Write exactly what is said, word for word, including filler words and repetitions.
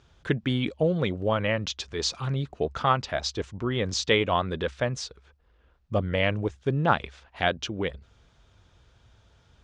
could be only one end to this unequal contest if Brienne stayed on the defensive. The man with the knife had to win.